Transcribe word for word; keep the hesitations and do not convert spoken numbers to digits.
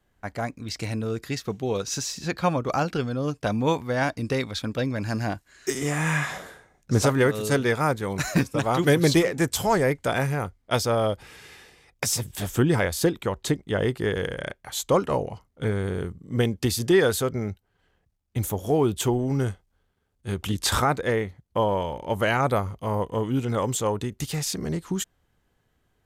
gang vi skal have noget gris på bordet, så, så kommer du aldrig med noget. Der må være en dag, hvor Svend Brinkmann han har... Ja, men så vil jeg jo ikke fortælle det i radioen, hvis der var. Men, men det, det tror jeg ikke, der er her. Altså, altså, selvfølgelig har jeg selv gjort ting, jeg ikke øh, er stolt over. Øh, men decideret sådan en forrådet tone, øh, blive træt af at, at være der og, og yde den her omsorg, det, det kan jeg simpelthen ikke huske.